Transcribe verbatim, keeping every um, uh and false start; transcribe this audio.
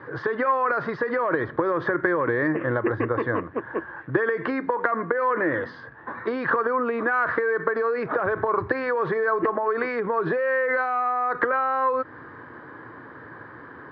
Señoras y señores, puedo ser peor, ¿eh? En la presentación. Del equipo Campeones, hijo de un linaje de periodistas deportivos y de automovilismo, llega Claudio.